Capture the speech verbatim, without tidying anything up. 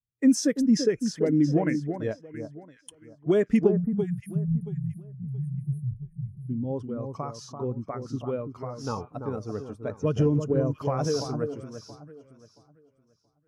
in sixty-six when we won it, yeah, yeah. where people, Moore's world class, Gordon Banks's world class. No, I think that's a retrospective. Roger Hunt's world class. I think that's a retrospective.